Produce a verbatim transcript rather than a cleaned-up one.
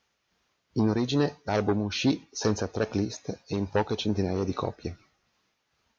In origine l'album uscì senza tracklist e in poche centinaia di copie.